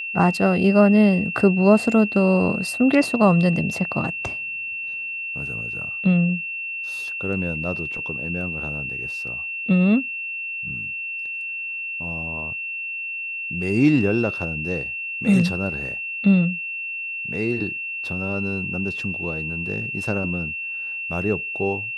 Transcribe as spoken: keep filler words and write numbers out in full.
맞아. 이거는 그 무엇으로도 숨길 수가 없는 냄새일 것 같아. 맞아, 맞아. 음, 그러면 나도 조금 애매한 걸 하나 내겠어. 음, 음. 어, 매일 연락하는데 매일 음, 전화를 해. 음, 매일 전화하는 남자친구가 있는데 이 사람은 말이 없고